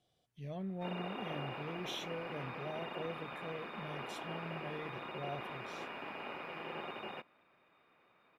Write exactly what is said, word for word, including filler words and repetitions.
Young woman in blue shirt and black overcoat makes homemade waffles.